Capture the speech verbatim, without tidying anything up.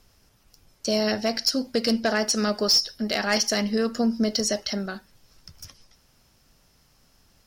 Der Wegzug beginnt bereits im August und erreicht seinen Höhepunkt Mitte September.